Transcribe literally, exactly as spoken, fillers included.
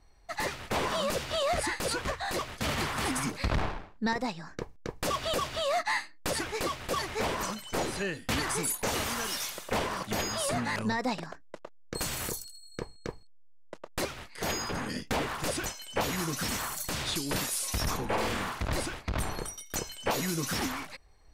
まだよ。まだよ。